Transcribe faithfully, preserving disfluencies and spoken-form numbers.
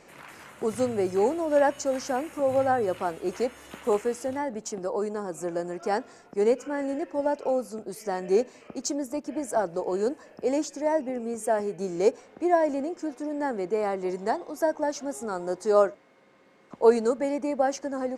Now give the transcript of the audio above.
Uzun ve yoğun olarak çalışan, provalar yapan ekip profesyonel biçimde oyuna hazırlanırken yönetmenliğini Polat Oğuz'un üstlendiği İçimizdeki Biz adlı oyun eleştirel bir mizahi dille bir ailenin kültüründen ve değerlerinden uzaklaşmasını anlatıyor. Oyunu Belediye Başkanı Haluk